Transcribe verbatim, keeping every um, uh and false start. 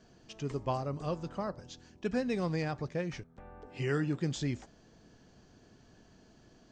to the bottom of the carpets, depending on the application. Here you can see